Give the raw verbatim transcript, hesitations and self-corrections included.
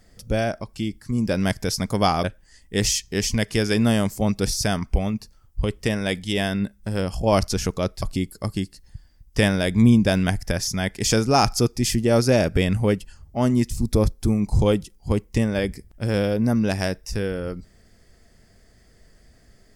be, akik mindent megtesznek a Valve, és, és neki ez egy nagyon fontos szempont, hogy tényleg ilyen uh, harcosokat, akik, akik tényleg mindent megtesznek, és ez látszott is ugye az é bén, hogy annyit futottunk, hogy, hogy tényleg uh, nem lehet uh,